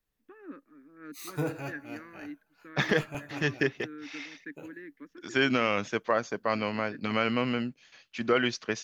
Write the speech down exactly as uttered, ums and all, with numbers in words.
Pas, heu, toi tu sais rien et tout ça, il va faire la honte, heu, devant ses collègues. Bah, ça c'est C'est pas non, c'est pas, c'est pas normal. c'est pas Normalement, même, tu dois le stresser